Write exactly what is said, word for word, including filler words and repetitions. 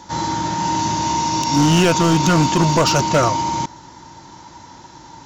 Я твой дом труба шатал.